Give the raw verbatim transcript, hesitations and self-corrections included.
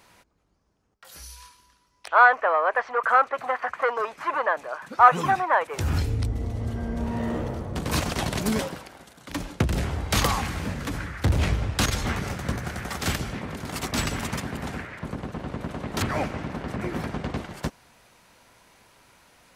あんたは私の完璧な作戦の一部なんだ。諦めないでよ。